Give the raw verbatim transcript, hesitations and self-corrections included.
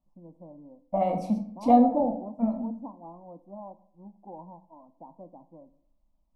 新的策略，哎，去全部，嗯，我想完我之后，如果哈，假设假设